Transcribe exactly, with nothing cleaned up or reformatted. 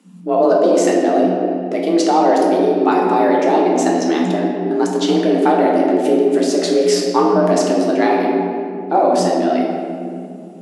What will it be, said Billy. The king's daughter is to be eaten by a fiery dragon, said his master, unless the champion fighter they've been feeding for six weeks on purpose kills the dragon. Oh, said Billy.